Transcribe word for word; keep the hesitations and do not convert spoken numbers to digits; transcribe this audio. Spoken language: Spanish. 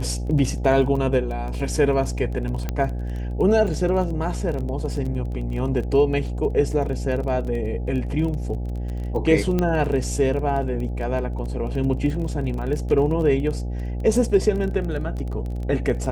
visitar alguna de las reservas que tenemos acá. Una de las reservas más hermosas, en mi opinión, de todo México es la reserva de El Triunfo, okay. que es una reserva dedicada a la conservación de muchísimos animales, pero uno de ellos es especialmente emblemático, el quetzal.